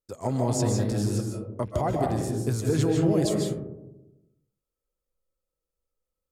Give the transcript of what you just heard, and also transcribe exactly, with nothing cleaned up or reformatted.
almost saying that this is a part of it is, is visual noise.